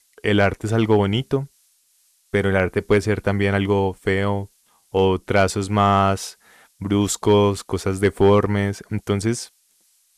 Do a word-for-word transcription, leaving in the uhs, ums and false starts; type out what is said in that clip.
el arte es algo bonito, pero el arte puede ser también algo feo o trazos más bruscos, cosas deformes. Entonces